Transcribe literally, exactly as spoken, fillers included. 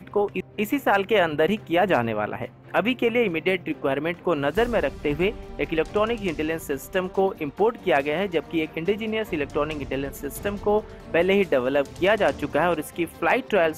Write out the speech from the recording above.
को इसी साल के अंदर ही किया जाने वाला है। अभी के लिए इमीडिएट रिक्वायरमेंट को नजर में रखते हुए एक इलेक्ट्रॉनिक इंटेलिजेंस सिस्टम को इंपोर्ट किया गया है, जबकि एक इंडिजीनियस इलेक्ट्रॉनिक इंटेलिजेंस सिस्टम को पहले ही डेवलप किया जा चुका है और इसकी फ्लाइट ट्रायल्स